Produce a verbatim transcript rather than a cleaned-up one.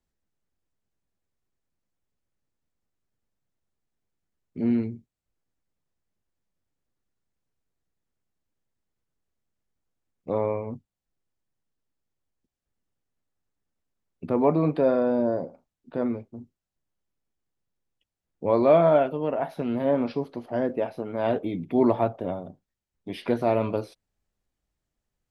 امم. اه. انت برضو انت كمل. والله يعتبر احسن نهائي انا شفته في حياتي، احسن نهائي بطولة حتى، مش كاس عالم بس.